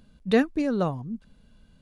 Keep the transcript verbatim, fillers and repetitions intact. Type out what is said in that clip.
Don't be alarmed.